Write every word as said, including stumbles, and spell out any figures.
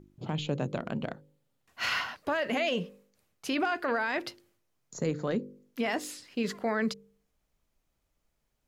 pressure that they're under. But hey, Tevok arrived. Safely. Yes, he's quarantined.